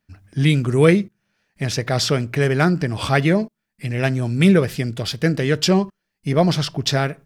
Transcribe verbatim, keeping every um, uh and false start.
Lynn Gruey, se casó en Cleveland, en Ohio, en el año mil novecientos setenta y ocho, y vamos a escuchar